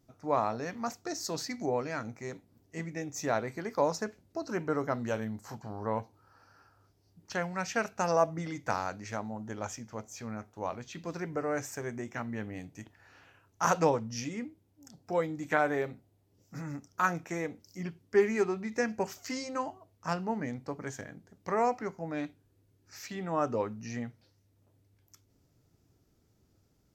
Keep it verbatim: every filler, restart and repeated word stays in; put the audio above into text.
attuale, ma spesso si vuole anche evidenziare che le cose potrebbero cambiare in futuro. C'è una certa labilità, diciamo, della situazione attuale, ci potrebbero essere dei cambiamenti. Ad oggi può indicare anche il periodo di tempo fino al momento presente, proprio come fino ad oggi.